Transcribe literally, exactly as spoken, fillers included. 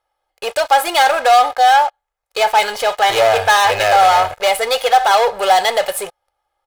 itu pasti ngaruh dong ke ya financial planning ya, kita bener, gitu loh. Biasanya kita tahu bulanan dapat segini,